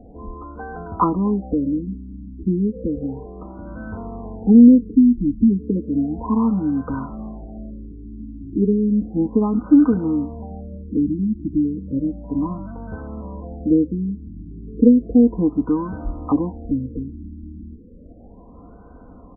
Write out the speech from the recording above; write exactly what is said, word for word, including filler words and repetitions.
어려울 때는 비웃어요. 묵묵히 비비웃어주는 사람입니다. 이런 진실한 친구는 내려주기 어렵지만 내게 그렇게 되기도 어렵습니다.